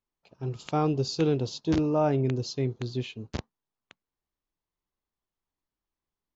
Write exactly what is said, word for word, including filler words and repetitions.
and found the cylinder still lying in the same position.